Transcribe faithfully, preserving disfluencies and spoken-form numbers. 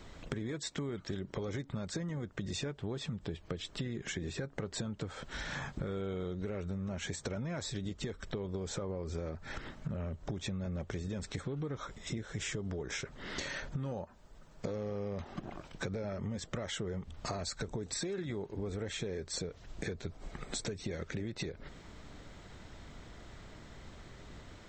приветствуют или положительно оценивают пятьдесят восемь, то есть почти шестьдесят процентов граждан нашей страны, а среди тех, кто голосовал за Путина на президентских выборах, их еще больше. Но когда мы спрашиваем, а с какой целью возвращается эта статья о клевете,